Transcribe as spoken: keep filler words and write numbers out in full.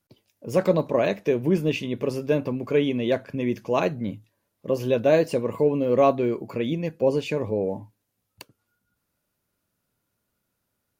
Законопроекти, визначені Президентом України як невідкладні, розглядаються Верховною Радою України позачергово.